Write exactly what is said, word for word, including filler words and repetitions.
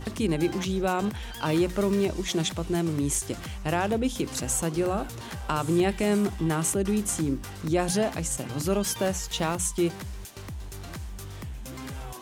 Taky nevyužívám a je pro mě už na špatném místě. Ráda bych ji přesadila a v nějakém následujícím jaře, až se rozroste z části